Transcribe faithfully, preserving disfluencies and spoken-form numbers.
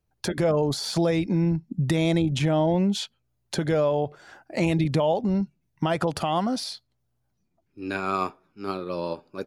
to go Slayton, Danny Jones, to go Andy Dalton, Michael Thomas? No, not at all. Like